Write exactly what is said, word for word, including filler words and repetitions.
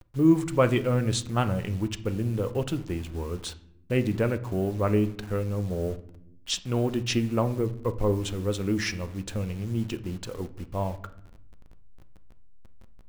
Moved by the earnest manner in which Belinda uttered these words, Lady Delacour rallied her no more, nor did she longer oppose her resolution of returning immediately to Oakly Park.